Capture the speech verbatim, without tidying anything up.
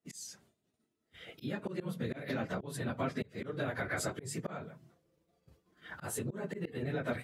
Y ya podemos pegar el altavoz en la parte inferior de la carcasa principal. Asegúrate de tener la tarjeta